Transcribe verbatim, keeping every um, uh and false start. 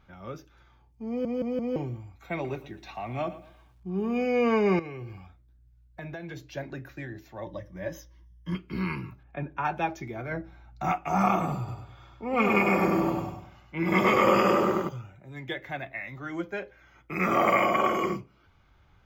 Nose. Kind of lift your tongue up. And then just gently clear your throat like this. And add that together. And then get kind of angry with it.